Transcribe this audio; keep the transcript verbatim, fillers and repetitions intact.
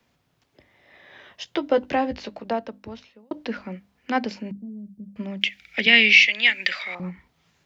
Чтобы отправиться куда-то после отдыха, надо сначала отдохнуть. А я еще не отдыхала.